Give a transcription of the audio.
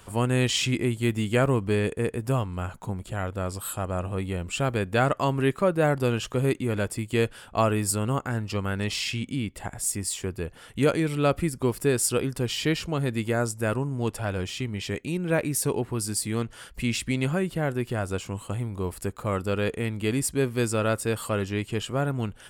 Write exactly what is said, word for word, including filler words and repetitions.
وان شیعه دیگر رو به اعدام محکوم کرد. از خبرهای امشب در آمریکا در دانشگاه ایالتی آریزونا انجمن شیعی تأسیس شده. یائیر لاپید گفته اسرائیل تا شش ماه دیگه از درون متلاشی میشه. این رئیس اپوزیسیون پیش بینی هایی کرده که ازشون خواهیم گفته کاردار انگلیس به وزارت خارجه کشورمون